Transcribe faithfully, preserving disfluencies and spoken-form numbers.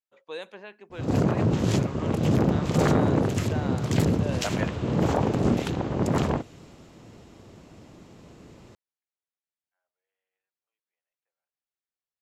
podrían pensar que por el terreno, pero no es nada más esta, esta también. Sí.